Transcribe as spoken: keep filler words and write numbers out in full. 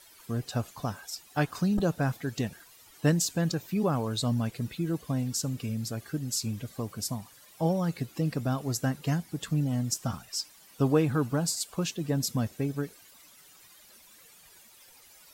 for a tough class. I cleaned up after dinner, then spent a few hours on my computer playing some games I couldn't seem to focus on. All I could think about was that gap between Anne's thighs, the way her breasts pushed against my favorite